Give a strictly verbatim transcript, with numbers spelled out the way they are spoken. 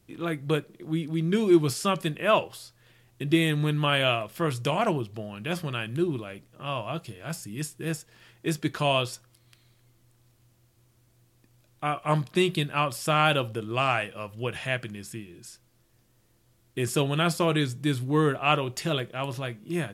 like, but we, we knew it was something else. And then when my uh, first daughter was born, that's when I knew, like, oh, okay, I see. It's it's, it's because I, I'm thinking outside of the lie of what happiness is. And so when I saw this this word autotelic, I was like, yeah,